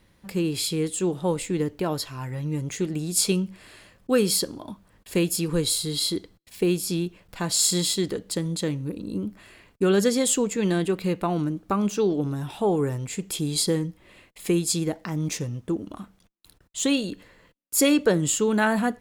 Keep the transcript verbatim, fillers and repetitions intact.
可以协助后续的调查人员去厘清为什么飞机会失事，飞机它失事的真正原因。有了这些数据呢，就可以帮我们帮助我们后人去提升飞机的安全度嘛。所以这一本书呢，它